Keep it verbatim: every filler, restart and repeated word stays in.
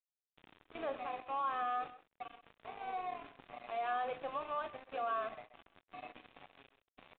邊度唱歌啊？係啊，你做乜冇一直叫啊？